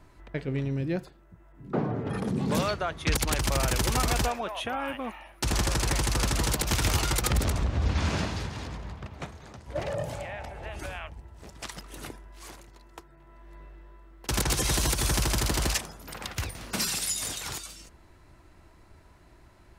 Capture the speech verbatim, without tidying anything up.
Hai că vin imediat. Bă, dar ce-ți mai pare? Una mea da, mă, ce ai, bă?